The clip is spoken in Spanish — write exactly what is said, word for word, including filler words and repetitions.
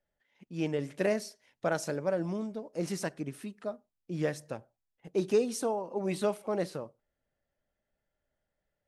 Y en el tres para salvar al mundo, él se sacrifica y ya está. ¿Y qué hizo Ubisoft con eso?